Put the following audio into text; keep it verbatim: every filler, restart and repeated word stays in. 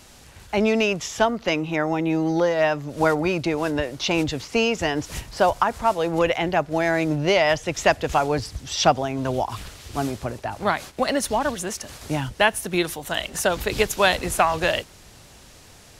And you need something here when you live where we do in the change of seasons. So I probably would end up wearing this, except if I was shoveling the walk. Let me put it that way. Right. Well, and it's water resistant. Yeah. That's the beautiful thing. So if it gets wet, it's all good.